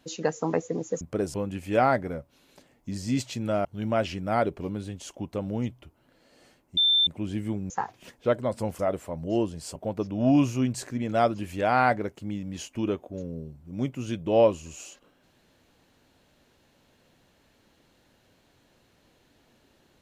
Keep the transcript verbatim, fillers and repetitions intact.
investigação vai ser necessária. A presão de Viagra existe na, no imaginário, pelo menos a gente escuta muito, inclusive um... Já que nós estamos falando famoso, em conta do uso indiscriminado de Viagra, que me mistura com muitos idosos.